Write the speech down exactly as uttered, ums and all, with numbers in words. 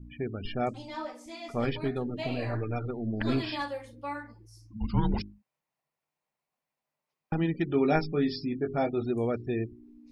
شب و شب کاهش پیدا میکنه، حمل و نقل عمومیش. همینه که دولت بایستی بپردازه بابت